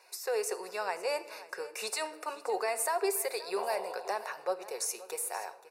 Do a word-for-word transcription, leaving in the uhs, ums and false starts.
숙소에서 운영하는 그 귀중품 보관 서비스를 이용하는 것도 한 방법이 될 수 있겠어요.